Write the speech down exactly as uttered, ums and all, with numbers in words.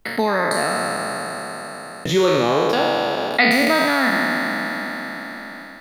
Four. Did you like Naruto? I did like Naruto.